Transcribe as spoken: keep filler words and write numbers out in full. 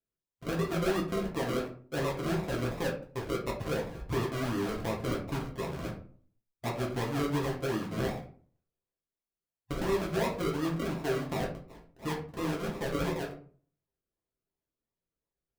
När det är tillståndet är att vissa med sätt att sätta press på E U för att det är kustande. Att det får någon att bidra. Och det är bara för att det inte är kontakt. Så det är vissa delar.